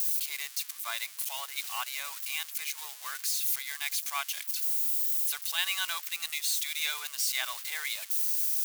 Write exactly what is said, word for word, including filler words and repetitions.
dedicated to providing quality audio and visual works for your next project. They're planning on opening a new studio in the Seattle area,